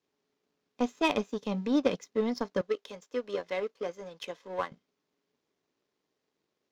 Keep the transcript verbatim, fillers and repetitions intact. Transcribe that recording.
As sad as he can be, the experience of the wake can still be a very pleasant and cheerful one.